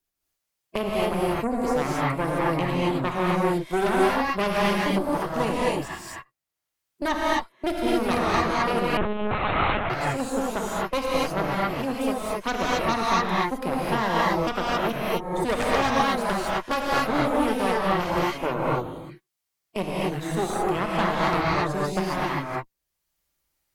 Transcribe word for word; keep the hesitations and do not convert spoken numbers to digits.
En käy kurkisamaan vain vähän huippuja, vai huippuja. No, nyt minulla on suussa pestestään hiukset, harvat kantaa, pukea päällä, otata lehti, syöksää maasta, laittaa huippuja ja kouluun. Eli en surkea päällä, siis vähän.